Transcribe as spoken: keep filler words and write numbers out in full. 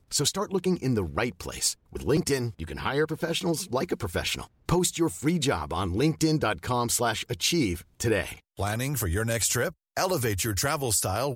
So start looking in the right place. With LinkedIn, you can hire professionals like a professional. Post your free job on linkedin dot com slash achieve today. Planning for your next trip? Elevate your travel style